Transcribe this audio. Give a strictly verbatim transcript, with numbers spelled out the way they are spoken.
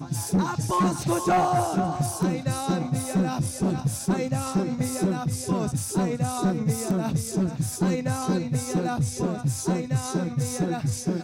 Após Cochon, ai não me alapos, ai não me alapos, ai não me alapos, ai não me alapos, ai não me alapos.